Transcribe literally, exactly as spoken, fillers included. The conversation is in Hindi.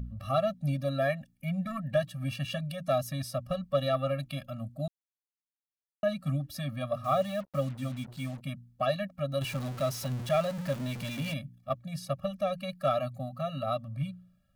भारत नीदरलैंड इंडो डच विशेषज्ञता से सफल पर्यावरण के अनुकूल व्यावसायिक रूप से व्यवहार्य प्रौद्योगिकियों के पायलट प्रदर्शनों का संचालन करने के लिए अपनी सफलता के कारकों का लाभ भी